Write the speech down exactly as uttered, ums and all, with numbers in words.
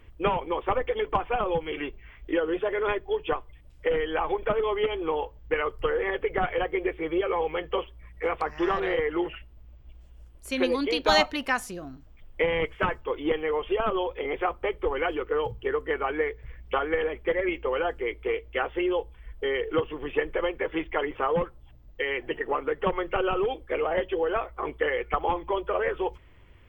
No, no, sabes que en el pasado, Mili, y la audiencia que nos escucha, eh, la Junta de Gobierno de la Autoridad Energética era quien decidía los aumentos en la factura claro. de luz. Sin Se ningún quita, tipo de explicación. Eh, exacto, y el negociado en ese aspecto, ¿verdad? Yo creo, quiero que darle darle el crédito, ¿verdad? Que, que, que ha sido eh, lo suficientemente fiscalizador eh, de que cuando hay que aumentar la luz, que lo ha hecho, ¿verdad? Aunque estamos en contra de eso,